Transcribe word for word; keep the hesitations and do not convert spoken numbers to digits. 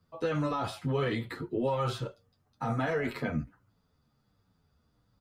them last week was American.